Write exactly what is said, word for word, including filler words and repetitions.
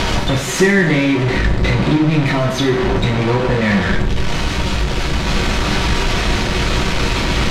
A serenade, an evening concert in the open air.